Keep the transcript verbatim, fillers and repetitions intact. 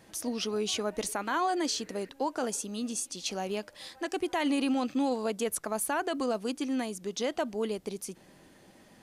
Обслуживающего персонала насчитывает около семидесяти человек. На капитальный ремонт нового детского сада было выделено из бюджета более тридцати.